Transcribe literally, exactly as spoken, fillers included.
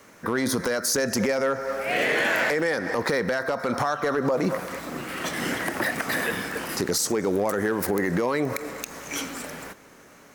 Agrees with that? Said together? Amen. Amen. Okay, back up and park, everybody. Take a swig of water here before we get going.